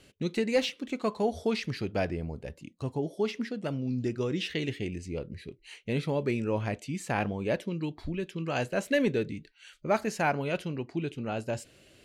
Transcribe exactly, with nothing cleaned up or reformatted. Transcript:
نکته دیگه‌ش این بود که کاکائو خوش میشد بعد یه مدتی. کاکائو خوش میشد و موندگاریش خیلی خیلی زیاد میشد. یعنی شما به این راحتی سرمایه‌تون رو، پولتون رو از دست نمیدادید و وقتی سرمایه‌تون رو، پولتون رو از دست